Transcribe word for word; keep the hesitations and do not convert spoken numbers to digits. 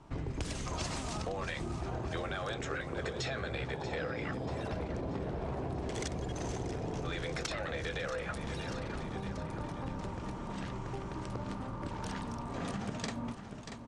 Warning. You are now entering the contaminated area. Leaving contaminated area.